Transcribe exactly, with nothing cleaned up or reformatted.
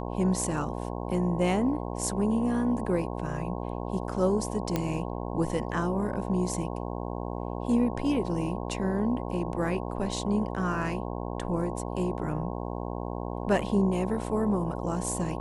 himself, and then, swinging on the grapevine, he closed the day with an hour of music. He repeatedly turned a bright questioning eye towards Abram, but he never for a moment lost sight